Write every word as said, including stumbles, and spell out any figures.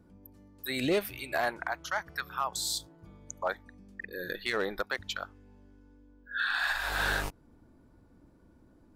They live in an attractive house, like uh, here in the picture.